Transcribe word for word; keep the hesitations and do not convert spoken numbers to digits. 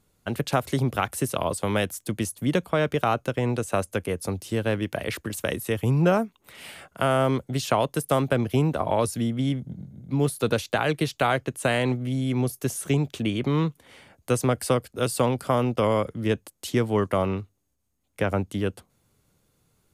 landwirtschaftlichen Praxis aus. Wenn man jetzt, du bist Wiederkäuerberaterin, das heißt, da geht es um Tiere wie beispielsweise Rinder. Ähm, wie schaut es dann beim Rind aus? Wie, wie muss da der Stall gestaltet sein? Wie muss das Rind leben, dass man gesagt, äh, sagen kann, da wird Tierwohl dann garantiert?